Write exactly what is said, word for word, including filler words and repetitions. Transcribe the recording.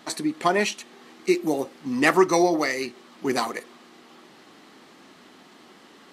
has to be punished. It will never go away without it.